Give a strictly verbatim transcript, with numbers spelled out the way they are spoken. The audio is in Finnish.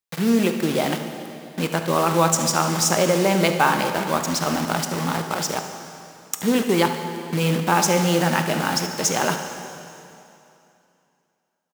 hylkyjen, niitä tuolla Ruotsinsalmessa edelleen lepää, niitä Ruotsinsalmen taistelun aikaisia hylkyjä, niin pääsee niitä näkemään sitten siellä